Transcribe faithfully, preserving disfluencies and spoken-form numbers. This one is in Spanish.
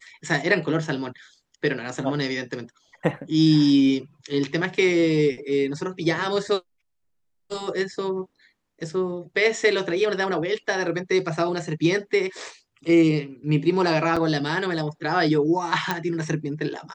O sea, eran color salmón, pero no eran salmón, evidentemente. Y el tema es que eh, nosotros pillamos esos eso, esos peces, los traíamos, les daba una vuelta, de repente pasaba una serpiente, eh, mi primo la agarraba con la mano, me la mostraba, y yo, ¡guau! Tiene una serpiente en la